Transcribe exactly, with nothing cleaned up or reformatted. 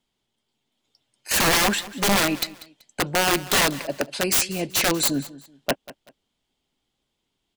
Throughout the night, the boy dug at the place he had chosen, but